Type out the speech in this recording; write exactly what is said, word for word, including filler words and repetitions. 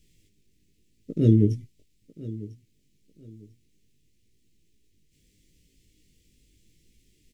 Anladım, anladım, anladım.